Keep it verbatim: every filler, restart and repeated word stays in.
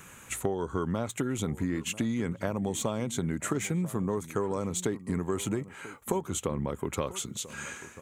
For her master's and P H D in animal science and nutrition from North Carolina State University, focused on mycotoxins.